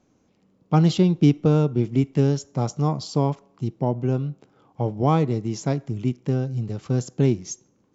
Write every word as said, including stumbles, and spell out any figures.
punishing people with litters does not solve the problem of why they decide to litter in the first place